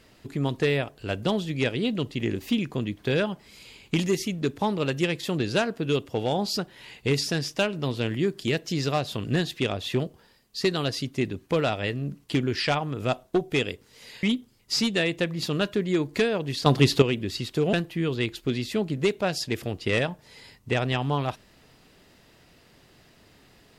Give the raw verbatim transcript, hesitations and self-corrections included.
Documentaire La danse du guerrier, dont il est le fil conducteur, il décide de prendre la direction des Alpes de Haute-Provence et s'installe dans un lieu qui attisera son inspiration. C'est dans la cité de Paul-Arène que le charme va opérer. Puis, Sid a établi son atelier au cœur du centre historique de Sisteron, peintures et expositions qui dépassent les frontières. Dernièrement, l'artiste